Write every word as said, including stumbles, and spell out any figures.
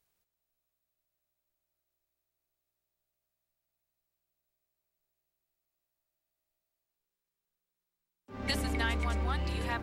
This is nine one one. Do you have